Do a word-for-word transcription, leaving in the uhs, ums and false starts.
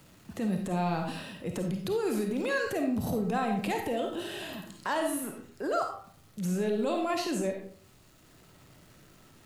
את הביטוי ודמיינתם חולדה עם כתר, אז לא, זה לא מה שזה.